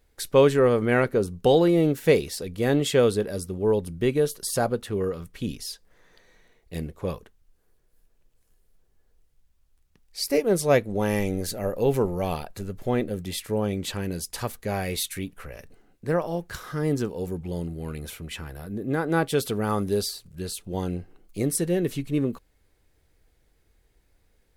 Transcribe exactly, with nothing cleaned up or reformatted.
Exposure of America's bullying face again shows it as the world's biggest saboteur of peace. End quote. Statements like Wang's are overwrought to the point of destroying China's tough guy street cred. There are all kinds of overblown warnings from China, not not just around this this one incident, if you can even